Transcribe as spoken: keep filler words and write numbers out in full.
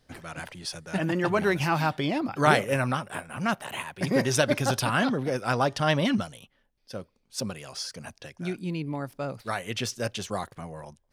about after you said that. And then you're wondering, how happy am I? Right. Really? And I'm not, I'm not that happy. But is that because of time? Or I like time and money. So somebody else is going to have to take that. You, you need more of both. Right. It just, that just rocked my world.